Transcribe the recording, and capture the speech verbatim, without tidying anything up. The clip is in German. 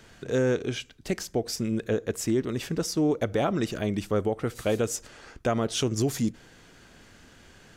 Äh, Textboxen äh, erzählt und ich finde das so erbärmlich eigentlich, weil Warcraft drei das damals schon so viel